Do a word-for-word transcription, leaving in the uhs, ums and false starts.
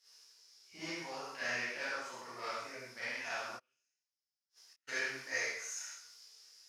He was director of photography on Ben Harbour Film X.